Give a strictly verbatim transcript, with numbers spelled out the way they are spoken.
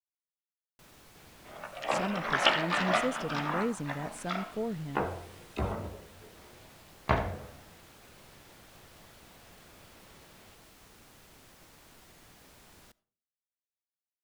Some of his friends insisted on raising that son for him.